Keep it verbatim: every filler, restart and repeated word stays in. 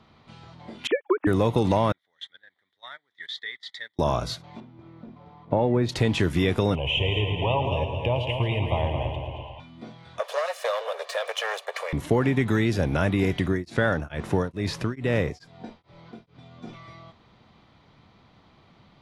Check with your local law enforcement and comply with your state's tint laws. Always tint your vehicle in a shaded, well-lit, dust-free environment. Apply film when the temperature is between forty degrees and ninety-eight degrees Fahrenheit for at least three days.